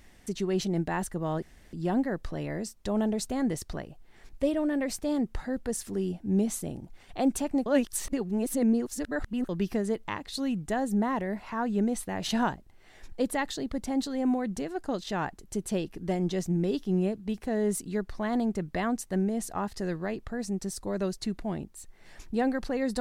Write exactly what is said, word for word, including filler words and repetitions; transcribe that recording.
situation in basketball, younger players don't understand this play. They don't understand purposefully missing. And technically, because it actually does matter how you miss that shot. It's actually potentially a more difficult shot to take than just making it because you're planning to bounce the miss off to the right person to score those two points. Younger players don't